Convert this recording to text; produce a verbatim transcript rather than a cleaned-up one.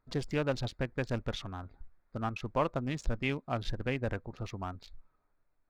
Gestió dels aspectes del personal, donant suport administratiu al Servei de Recursos Humans.